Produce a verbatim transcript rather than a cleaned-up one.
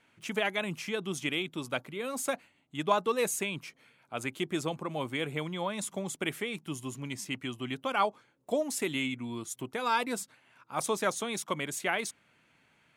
tiver a garantia dos direitos da criança e do adolescente. As equipes vão promover reuniões com os prefeitos dos municípios do litoral, conselheiros tutelares, associações comerciais